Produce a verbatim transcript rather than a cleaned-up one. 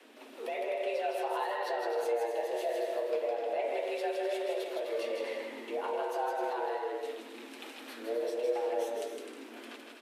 Weltweit vor allem sagen sehr, das ist ja nicht populär. Weltweit Flüchtlingspolitik. Die anderen sagen nein. Zumindest die meisten.